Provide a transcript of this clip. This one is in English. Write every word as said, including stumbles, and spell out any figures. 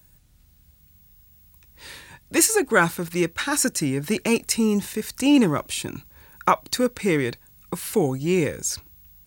This is a graph of the opacity of the eighteen fifteen eruption, up to a period of four years.